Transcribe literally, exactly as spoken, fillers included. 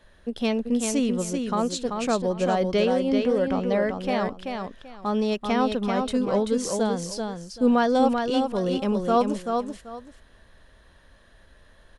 can conceive of the constant trouble that I daily endured on their account, on the account of my two oldest sons, whom I loved equally and with all the